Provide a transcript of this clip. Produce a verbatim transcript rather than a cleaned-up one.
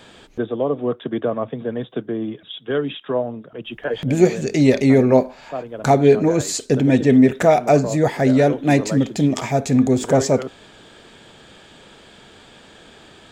ብዙሕ እየ እየሎ ካብ ንኡስ ዕድመ ጀሚርካ ኣዝዩ ሓያል ናይ ትምህርትን ንቕሓትን ጎስጓሳት